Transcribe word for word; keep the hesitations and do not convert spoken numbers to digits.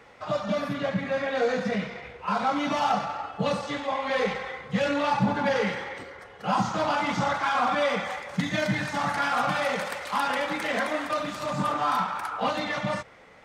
কতজন BJP MLA হয়েছে, আগামীবার পশ্চিমবঙ্গে গেরুয়া ফুটবে, রাষ্ট্রবাদী সরকার হবে, বিজেপির সরকার হবে। আর এদিকে হেমন্ত বিশ্ব শর্মা, ওদিকে